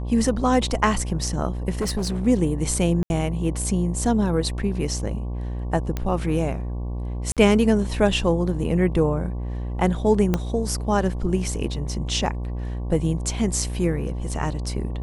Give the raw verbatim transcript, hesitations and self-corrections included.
He was obliged to ask himself if this was really the same man he had seen some hours previously at the Poivriere, standing on the threshold of the inner door and holding the whole squad of police agents in check by the intense fury of his attitude.